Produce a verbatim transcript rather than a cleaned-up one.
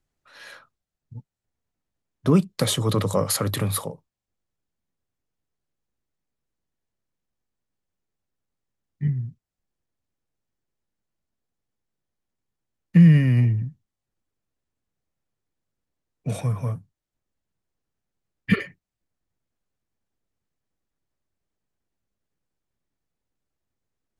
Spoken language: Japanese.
どういった仕事とかされてるんですか？うん。うん。はいはい。